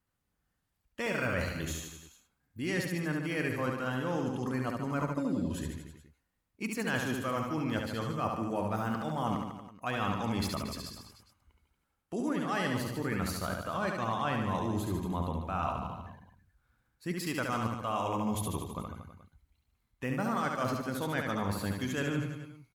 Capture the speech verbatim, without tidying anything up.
Tervehdys! Viestinnän vierihoitajan jouluturinat numero kuusi. Itsenäisyyspäivän kunniaksi on hyvä puhua vähän oman ajan omistamisesta. Puhuin aiemmassa turinassa, että aika on ainoa uusiutumaton pääoma. Siksi siitä kannattaa olla mustasukkainen. Tein vähän aikaa sitten somekanavassa sen kyselyn,